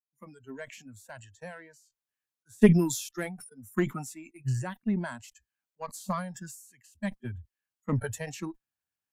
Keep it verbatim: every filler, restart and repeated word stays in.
from the direction of Sagittarius, the signal's strength and frequency exactly matched what scientists expected from potential